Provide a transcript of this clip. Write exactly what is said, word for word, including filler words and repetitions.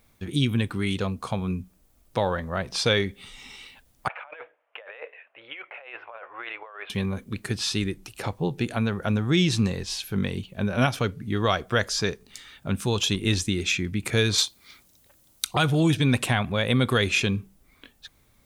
even agreed on common borrowing, right? So I kind of get it. The U K is one that really worries me, and that we could see that decouple. And the and the reason is, for me, and, and that's why you're right, Brexit, unfortunately, is the issue, because I've always been in the camp where immigration